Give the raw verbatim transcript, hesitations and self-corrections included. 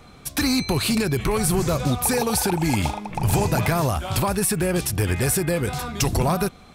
tri i po hiljade proizvoda u celoj Srbiji. Voda Gala dvadeset devet devedeset devet. Čokolada